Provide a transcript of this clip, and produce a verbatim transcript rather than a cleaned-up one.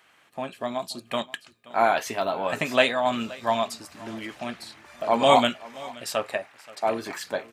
points. Wrong answers don't. Ah, I see how that works. I think later on, wrong answers lose you points. At the moment, it's okay. I was expecting.